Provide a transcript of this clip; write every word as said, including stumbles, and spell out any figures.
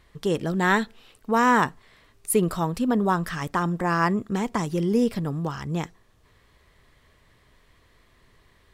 สังเกตแล้วนะว่าสิ่งของที่มันวางขายตามร้านแม้แต่เยลลี่ขนมหวานเนี่ย